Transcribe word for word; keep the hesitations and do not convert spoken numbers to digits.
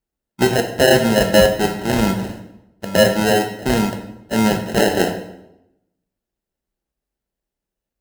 بأسباب نبات الزند الذي يزن النبات